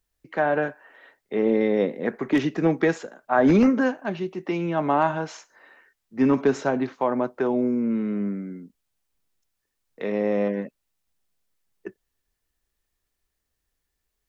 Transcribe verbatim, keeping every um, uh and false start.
Cara, é, é porque a gente não pensa, ainda a gente tem amarras de não pensar de forma tão é,